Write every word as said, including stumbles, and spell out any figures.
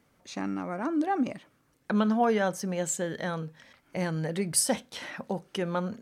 känna varandra mer. Man har ju alltså med sig en, en ryggsäck och man